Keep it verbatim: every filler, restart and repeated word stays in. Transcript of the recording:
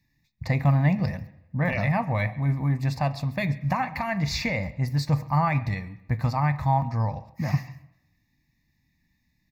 take on an alien. Really, yeah. have we? We've we've just had some things. That kind of shit is the stuff I do because I can't draw. Yeah.